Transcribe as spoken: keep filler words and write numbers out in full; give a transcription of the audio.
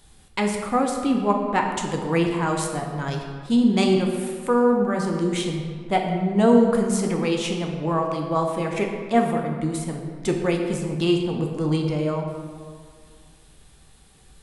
As Crosby walked back to the great house that night, he made a firm resolution that no consideration of worldly welfare should ever induce him to break his engagement with Lily Dale.